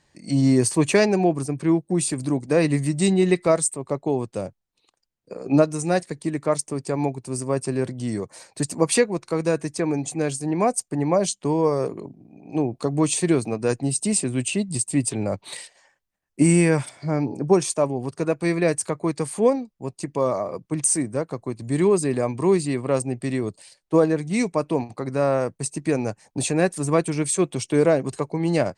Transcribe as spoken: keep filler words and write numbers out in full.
И случайным образом при укусе вдруг, да, или введении лекарства какого-то, э, надо знать, какие лекарства у тебя могут вызывать аллергию. То есть вообще, вот когда этой темой начинаешь заниматься, понимаешь, что, э, ну, как бы очень серьезно надо отнестись, изучить действительно. И, эм, больше того, вот когда появляется какой-то фон, вот типа, а, пыльцы, да, какой-то березы или амброзии в разный период, то аллергию потом, когда постепенно, начинает вызывать уже все то, что и ранее. Вот как у меня.